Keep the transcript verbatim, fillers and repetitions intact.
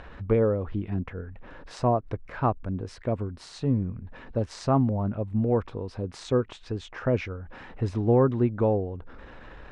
barrow he entered, sought the cup, and discovered soon that someone of mortals had searched his treasure, his lordly gold.